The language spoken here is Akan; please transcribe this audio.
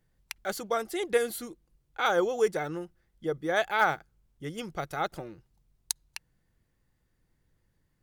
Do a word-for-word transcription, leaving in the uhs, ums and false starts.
Asubɔnten Dansu a ɛwɔ Wagya no yɛ beae a yɛyi mpataa tɔn.